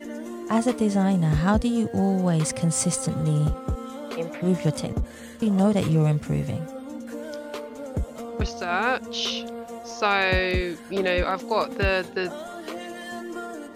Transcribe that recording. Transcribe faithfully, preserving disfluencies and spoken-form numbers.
As a designer, how do you always consistently improve your technique? You know that you're improving. Research. So, you know, I've got the, the